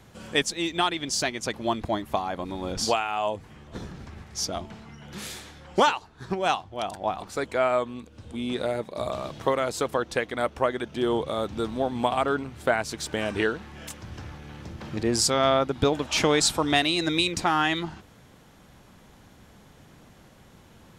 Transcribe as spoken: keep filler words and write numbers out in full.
It's not even second. It's like one point five on the list. Wow. So, well, well, well, well. Looks like um, we have uh, Protoss so far taken up. Probably going to do uh, the more modern fast expand here. It is uh, the build of choice for many. In the meantime,